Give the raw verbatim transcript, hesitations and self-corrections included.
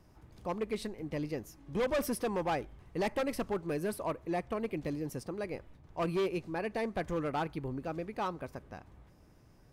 communication intelligence, global system mobile, electronic support measures और electronic intelligence system लगे और ये एक मैरीटाइम पेट्रोल रडार की भूमिका में भी काम कर सकता है।